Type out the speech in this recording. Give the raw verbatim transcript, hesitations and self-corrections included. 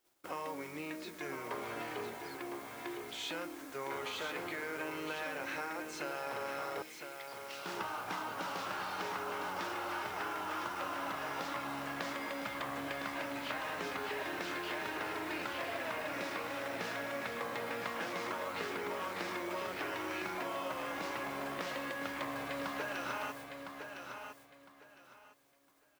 All we need to do is shut the door, shut it good and let our hearts out.